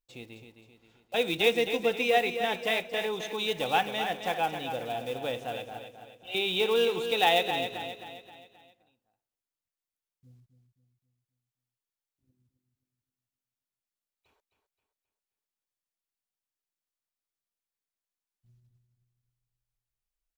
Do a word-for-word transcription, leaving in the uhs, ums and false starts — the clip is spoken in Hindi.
भाई विजय सेतुपति यार इतना अच्छा एक्टर है, उसको ये जवान में अच्छा काम नहीं करवाया, मेरे को ऐसा लगा ये ये रोल उसके लायक नहीं था।